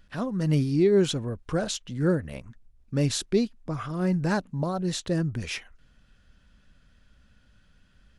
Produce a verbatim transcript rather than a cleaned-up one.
How many years of repressed yearning may speak behind that modest ambition?